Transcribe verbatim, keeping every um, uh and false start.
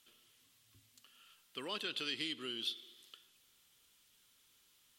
The writer to the Hebrews